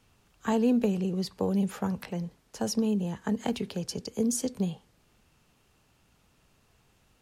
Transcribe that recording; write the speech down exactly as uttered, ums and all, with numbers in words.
Eileen Bailey was born in Franklin, Tasmania and educated in Sydney.